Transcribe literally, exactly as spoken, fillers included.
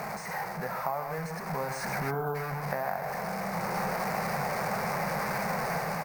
The harvest was really bad.